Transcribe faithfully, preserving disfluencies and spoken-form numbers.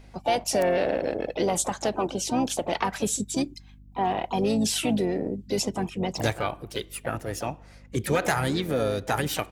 En fait, euh, la start-up en question, qui s'appelle Apricity, euh, elle est issue de, de cet incubateur. D'accord, ok, super intéressant. Et toi, tu arrives euh, sur